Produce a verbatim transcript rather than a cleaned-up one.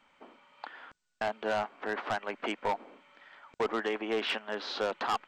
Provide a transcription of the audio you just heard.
and uh, very friendly people. Woodward Aviation is uh, top